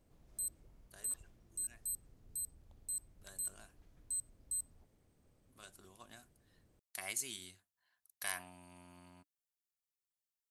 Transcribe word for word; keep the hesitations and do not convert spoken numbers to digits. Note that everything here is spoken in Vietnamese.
Đấy, này. Đây, tức là bây giờ tôi đố cậu nhá. Cái gì càng